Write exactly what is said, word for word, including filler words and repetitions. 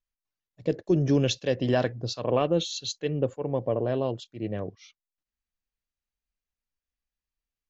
Aquest conjunt estret i llarg de serralades s'estén de forma paral·lela als Pirineus.